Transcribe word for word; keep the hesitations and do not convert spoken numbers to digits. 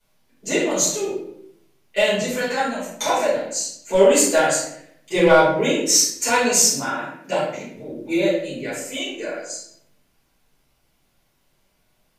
demons too, and different kind of covenants. For instance, there are rings, talisman that people wear in their fingers.